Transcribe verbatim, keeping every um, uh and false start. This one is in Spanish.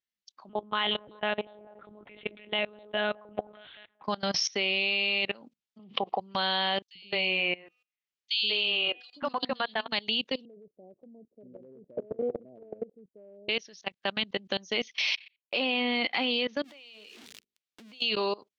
como malo, ¿sabes? Como que siempre le ha gustado como conocer un poco más de, de como que mataba malito y le gustaba como eso exactamente. Entonces, eh, ahí es donde digo,